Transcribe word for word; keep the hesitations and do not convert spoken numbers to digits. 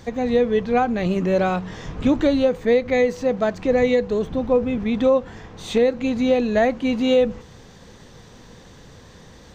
लेकिन ये विड्रा नहीं दे रहा क्योंकि ये फेक है। इससे बच के रहिए। दोस्तों को भी वीडियो शेयर कीजिए, लाइक कीजिए।